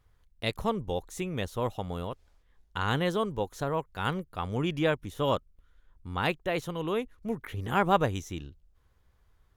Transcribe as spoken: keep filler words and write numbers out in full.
এখন বক্সিং মেচৰ সময়ত আন এজন বক্সাৰৰ কাণ কামুৰি দিয়াৰ পিছত মাইক টাইছনলৈ মোৰ ঘৃণাৰ ভাৱ আহিছিল।